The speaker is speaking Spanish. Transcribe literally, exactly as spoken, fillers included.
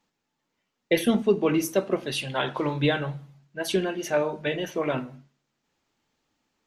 Es un futbolista profesional colombiano, nacionalizado venezolano.